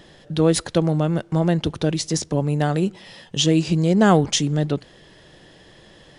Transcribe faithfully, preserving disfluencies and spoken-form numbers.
dôjsť k tomu momentu, ktorý ste spomínali, že ich nenaučíme do